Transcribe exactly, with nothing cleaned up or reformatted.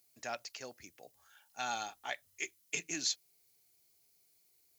out to kill people. Uh, I it, it is